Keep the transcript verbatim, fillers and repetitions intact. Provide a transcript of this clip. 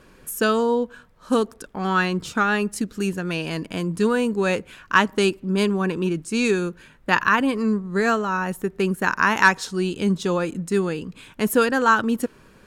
so hooked on trying to please a man and doing what I think men wanted me to do that I didn't realize the things that I actually enjoyed doing. And so it allowed me to